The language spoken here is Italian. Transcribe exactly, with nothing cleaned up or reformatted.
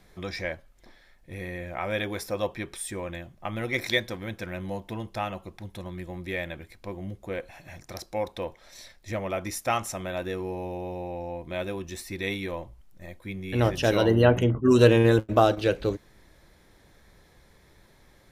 c'è eh, avere questa doppia opzione, a meno che il cliente ovviamente non è molto lontano. A quel punto non mi conviene, perché poi comunque eh, il trasporto, diciamo, la distanza me la devo, me la devo gestire io, eh, quindi No, se cioè la gioco... devi anche includere nel budget,